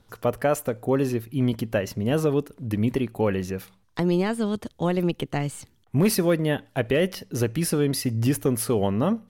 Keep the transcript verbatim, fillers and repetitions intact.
подкаста «Колезев и Микитась». Меня зовут Дмитрий Колезев. А меня зовут Оля Микитась. Мы сегодня опять записываемся дистанционно.